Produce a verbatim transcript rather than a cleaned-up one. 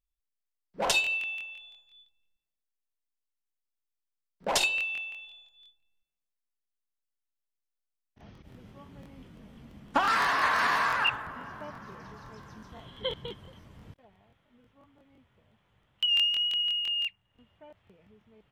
Who's made